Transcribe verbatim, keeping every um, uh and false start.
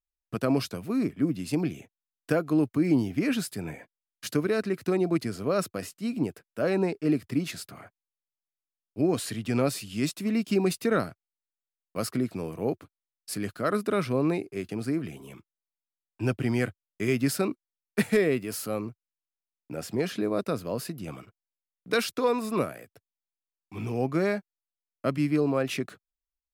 потому что вы, люди Земли, так глупы и невежественны, что вряд ли кто-нибудь из вас постигнет тайны электричества». «О, среди нас есть великие мастера!» — воскликнул Роб, слегка раздраженный этим заявлением. «Например, Эдисон?» «Эдисон!» — насмешливо отозвался демон. «Да что он знает?» «Многое», — объявил мальчик.